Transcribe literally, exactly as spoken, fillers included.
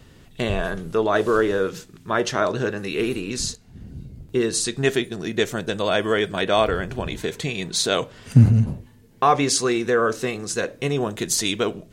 And the library of my childhood in the eighties is significantly different than the library of my daughter in twenty fifteen. So mm-hmm. obviously there are things that anyone could see, but